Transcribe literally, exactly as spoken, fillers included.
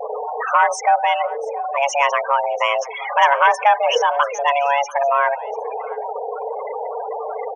horoscoping. I guess you guys aren't calling these names. Whatever, horoscoping yourself, anyways, for tomorrow.